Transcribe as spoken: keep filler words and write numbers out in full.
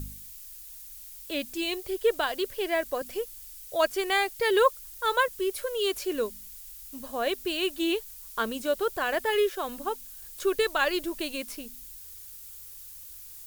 ATM থেকে বাড়ি ফেরার পথে অচেনা একটা লোক আমার পিছু নিয়েছিল। ভয় পেয়ে গিয়ে আমি যত তাড়াতাড়ি সম্ভব ছুটে বাড়ি ঢুকে গেছি।